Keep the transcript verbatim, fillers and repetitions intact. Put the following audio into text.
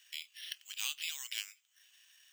Without the organ,